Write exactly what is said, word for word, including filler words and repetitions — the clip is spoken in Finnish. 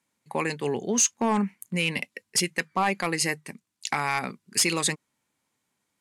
kun olin tullut uskoon, niin sitten paikalliset ää, silloisen